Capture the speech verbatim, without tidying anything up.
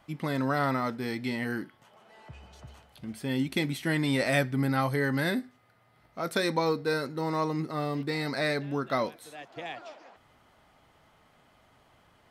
He playing around out there getting hurt. You know what I'm saying? You can't be straining your abdomen out here, man. I'll tell you about that, doing all them um, damn ab workouts.